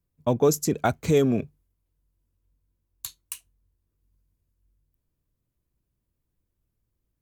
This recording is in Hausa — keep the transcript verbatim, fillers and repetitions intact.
Augustine Akaimu.